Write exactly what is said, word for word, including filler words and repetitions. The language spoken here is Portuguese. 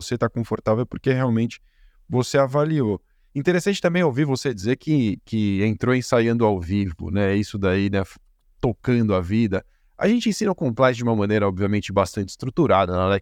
você está confortável porque realmente você avaliou. Interessante também ouvir você dizer que, que entrou ensaiando ao vivo, né? Isso daí, né? Tocando a vida. A gente ensina o compliance de uma maneira, obviamente, bastante estruturada, né?